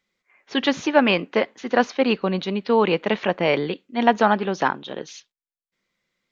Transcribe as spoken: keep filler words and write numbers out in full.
Successivamente si trasferì con i genitori e tre fratelli nella zona di Los Angeles.